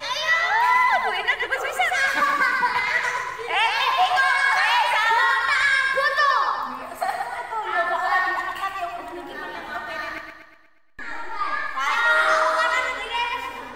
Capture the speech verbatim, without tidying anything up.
哎呦，鬼那怎么出现了？哎，这个非常大锅头。